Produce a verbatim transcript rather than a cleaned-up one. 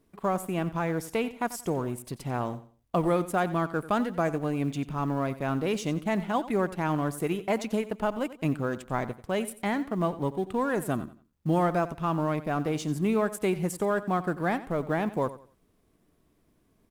across the Empire State have stories to tell. A roadside marker funded by the William G. Pomeroy Foundation can help your town or city educate the public, encourage pride of place, and promote local tourism. More about the Pomeroy Foundation's New York State Historic Marker Grant Program for